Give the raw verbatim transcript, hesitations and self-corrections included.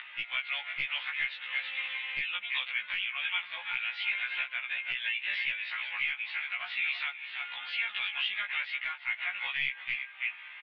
y cuatro en Hoja Castro. El domingo treinta y uno de marzo a las siete de la tarde en la iglesia de San Julián y Santa Basilisa, concierto de música clásica a cargo de...